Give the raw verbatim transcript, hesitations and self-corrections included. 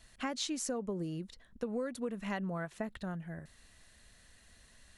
Had she so believed, the words would have had more effect on her.